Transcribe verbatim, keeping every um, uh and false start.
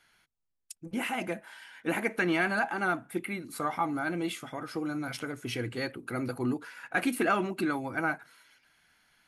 دي حاجة. الحاجة التانية، أنا لأ، أنا فكري صراحة ما أنا ماليش في حوار الشغل إن أنا أشتغل في شركات والكلام ده كله. أكيد في الأول ممكن لو أنا